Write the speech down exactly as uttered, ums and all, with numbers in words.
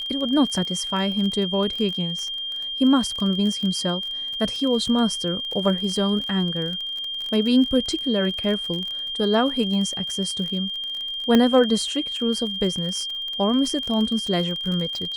It would not satisfy him to avoid Higgins. He must convince himself that he was master over his own anger, by being particularly careful to allow Higgins access to him, whenever the strict rules of business or Mister Taunton's leisure permitted.